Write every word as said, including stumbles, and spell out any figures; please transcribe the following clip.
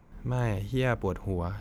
ไม่เหี้ยปวดหัว